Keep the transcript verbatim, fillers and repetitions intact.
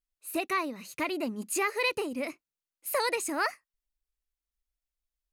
世界は光で満ち溢れている。そうでしょ？